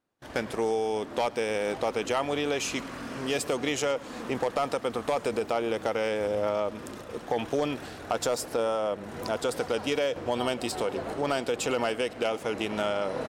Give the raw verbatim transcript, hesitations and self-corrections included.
pentru toate, toate geamurile și este o grijă importantă pentru toate detaliile care uh, compun această, această clădire, monument istoric. Una dintre cele mai vechi, de altfel, din uh,